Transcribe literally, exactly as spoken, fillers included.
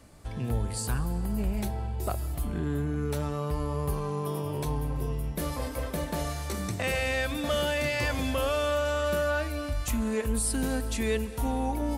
ngồi sao nghe tận lòng. Em ơi em ơi, chuyện xưa chuyện cũ